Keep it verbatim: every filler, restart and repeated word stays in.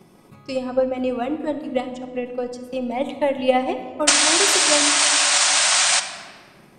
तो यहाँ पर मैंने एक सौ बीस ग्राम चॉकलेट को अच्छे से मेल्ट कर लिया है और थोड़ी सी